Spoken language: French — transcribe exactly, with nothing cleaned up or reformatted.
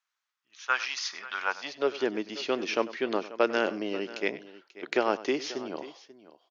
Il s'agissait de la dix-neuvième édition des championnats panaméricains de karaté senior.